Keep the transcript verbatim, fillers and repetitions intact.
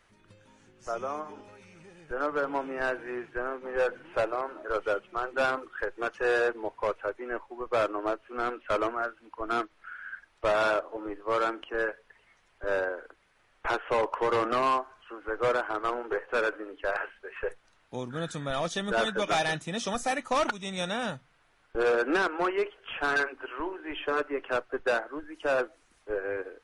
سلام جناب امامی عزیز، جناب میرزا، سلام ارادتمندم خدمت مخاطبین خوب برنامه‌تونم سلام عرض میکنم و امیدوارم که پسا کرونا روزگار هممون بهتر از اینی که هست بشه. قربونتون برم. آقا چه میکنید با قرنطینه؟ شما سر کار بودین یا نه؟ نه، ما یک چند روزی شاید یک هفته ده روزی که از